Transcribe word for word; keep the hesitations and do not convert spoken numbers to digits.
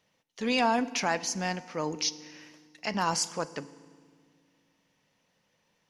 Three armed tribesmen approached and asked what the